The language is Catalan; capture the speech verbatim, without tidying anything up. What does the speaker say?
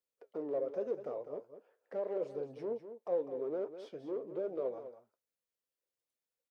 Amb la batalla d'Alba, Carles d'Anjou el nomenà senyor de Nola.